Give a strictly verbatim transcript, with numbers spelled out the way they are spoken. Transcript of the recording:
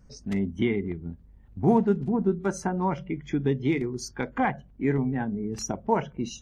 дерево. Будут, будут босоножки к чудо-дереву скакать, и румяные сапожки